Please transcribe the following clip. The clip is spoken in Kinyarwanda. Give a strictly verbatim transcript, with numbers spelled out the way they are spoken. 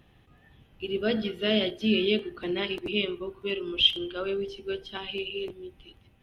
Iribagiza yagiye yegukana ibihembo kubera umushinga we w'ikigo cya Hehe Ltd.